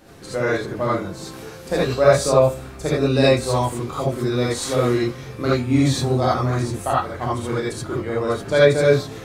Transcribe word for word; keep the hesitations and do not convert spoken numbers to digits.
various components. Take the breasts off, take the legs off and configure the legs slowly, make use of all that amazing fat that comes with it to cook your roast potatoes.